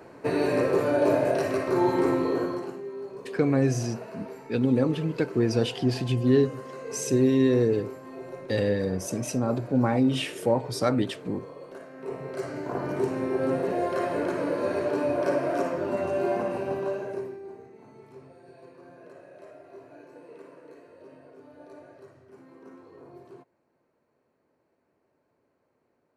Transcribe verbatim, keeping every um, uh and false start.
Mas eu não lembro de muita coisa. Eu acho que isso devia ser, é, ser ensinado com mais foco, sabe? Tipo,